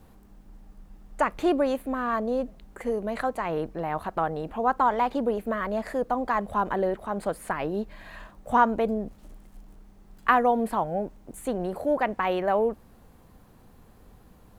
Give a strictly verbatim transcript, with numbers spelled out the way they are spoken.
จากที่บรีฟมานี่คือไม่เข้าใจแล้วค่ะตอนนี้เพราะว่าตอนแรกที่บรีฟมาเนี่ยคือต้องการความ alert ความสดใสความเป็นอารมณ์สองสิ่งนี้คู่กันไปแล้ว